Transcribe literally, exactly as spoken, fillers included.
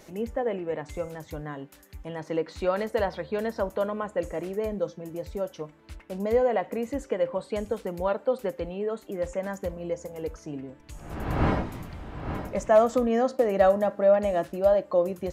Lista de Liberación Nacional en las elecciones de las regiones autónomas del Caribe en dos mil dieciocho, en medio de la crisis que dejó cientos de muertos, detenidos y decenas de miles en el exilio. Estados Unidos pedirá una prueba negativa de COVID